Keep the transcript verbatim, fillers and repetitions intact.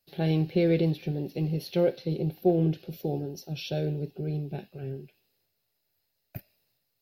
playing period instruments in historically informed performance are shown with green background.